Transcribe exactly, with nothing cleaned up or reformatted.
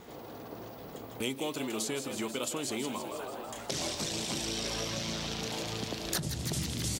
Encontre-me no centro de operações em uma hora.